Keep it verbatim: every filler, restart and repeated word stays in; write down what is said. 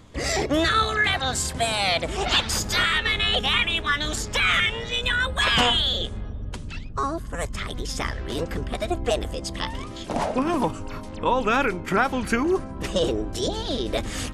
No little spared! Exterminate anyone who stands in your way! All for a tidy salary and competitive benefits package. Wow! All that and travel too? Indeed.